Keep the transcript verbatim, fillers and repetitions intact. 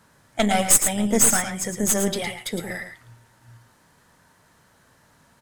and I explained the signs of the zodiac to her.